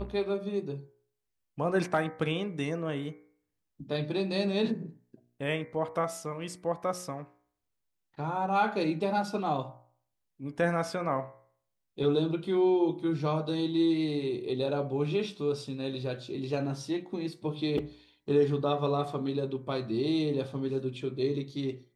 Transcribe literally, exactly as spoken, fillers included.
O que é da vida? Mano, ele tá empreendendo aí. Tá empreendendo ele? É importação e exportação Caraca, internacional. internacional. Eu lembro que o, que o Jordan, ele, ele era bom gestor, assim, né? Ele já, ti- ele já nascia com isso, porque ele ajudava lá a família do pai dele, a família do tio dele, que